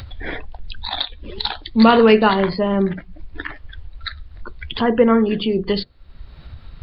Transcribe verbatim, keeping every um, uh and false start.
By the way, guys, um, type in on YouTube this